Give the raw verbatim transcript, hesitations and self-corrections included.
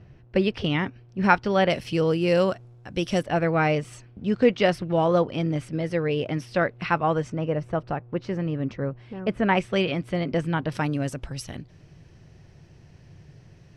but you can't. You have to let it fuel you, because otherwise you could just wallow in this misery and start have all this negative self-talk, which isn't even true. No. It's an isolated incident. It does not define you as a person.